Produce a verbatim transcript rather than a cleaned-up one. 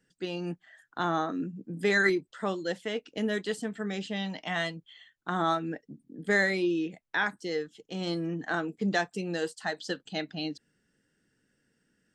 being um, very prolific in their disinformation and um, very active in um, conducting those types of campaigns.